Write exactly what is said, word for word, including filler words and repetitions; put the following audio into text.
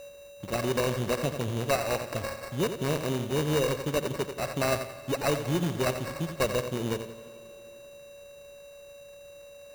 Die gladiologischen Wetterverheere auch passiert, ne? Und in der hier erzählt uns jetzt erstmal die allgegenwärtig Kriegsverdessen in der